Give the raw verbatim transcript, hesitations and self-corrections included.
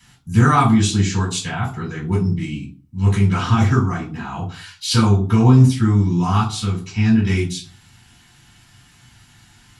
They're obviously short-staffed, or they wouldn't be looking to hire right now. So going through lots of candidates